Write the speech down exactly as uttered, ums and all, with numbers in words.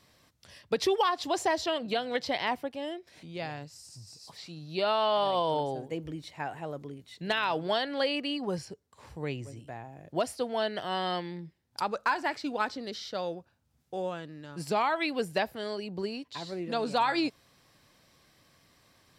But you watch, what's that show? Young, Rich, and African? Yes. Yo. They bleach, hella bleach. Nah, one lady was crazy. Was bad. What's the one? Um, I, w- I was actually watching this show on... Uh, Zari was definitely bleach. I really don't No, Zari...